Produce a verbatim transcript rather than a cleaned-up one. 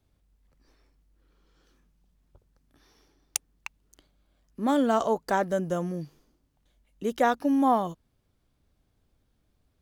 Man la o ka dandamu, lika kun mɔ́ɔ́b.